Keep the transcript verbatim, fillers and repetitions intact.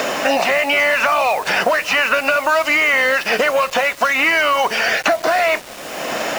and ten years old, which is the number of years it will take for you to pay